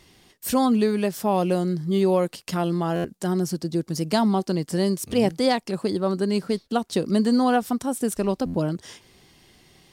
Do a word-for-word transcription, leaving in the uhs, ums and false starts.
Från Luleå, Falun, New York, Kalmar. Han har suttit och gjort musik gammalt och nytt. Så det är en spretig jäkla skiva, men den är skitlattjo. Men det är några fantastiska låtar på den.